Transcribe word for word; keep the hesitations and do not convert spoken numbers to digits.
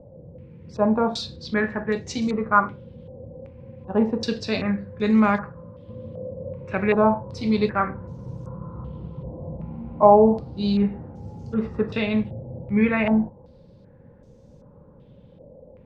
Sandoz smertetablet ti milligram, Rifatriptan, Glenmark tabletter ti milligram, og i Rifatriptan, Mylan